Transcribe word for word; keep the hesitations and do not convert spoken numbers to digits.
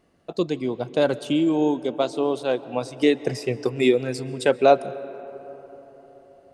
Tú te equivocaste de archivo, ¿qué pasó? O sea, ¿cómo así que trescientos millones? Eso es mucha plata.